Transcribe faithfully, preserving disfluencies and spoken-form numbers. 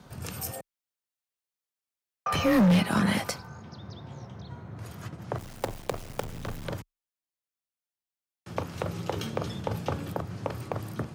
Pyramid on it.